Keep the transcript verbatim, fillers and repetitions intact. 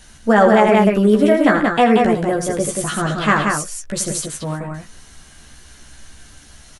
Well, whether you believe it or not, everybody knows that this is a haunted house, persisted Flora.